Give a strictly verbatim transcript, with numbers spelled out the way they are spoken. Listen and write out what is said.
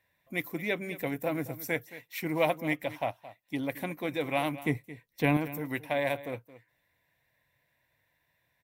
ने खुद ही अपनी कविता में सबसे शुरुआत में कहा कि लखन को जब राम के चरणों पर बिठाया तो